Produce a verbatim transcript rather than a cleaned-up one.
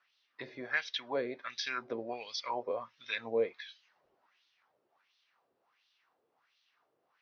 If you have to wait until the war's over, then wait.